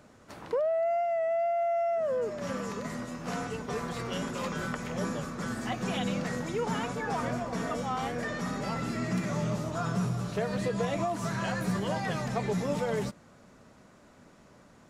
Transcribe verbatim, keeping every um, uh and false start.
I can't either. Will you honk your horn? Come on. Care for some bagels? Absolutely. A couple blueberries.